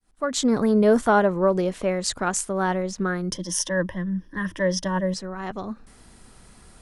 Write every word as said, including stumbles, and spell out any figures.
Fortunately, no thought of worldly affairs crossed the latter's mind to disturb him after his daughter's arrival.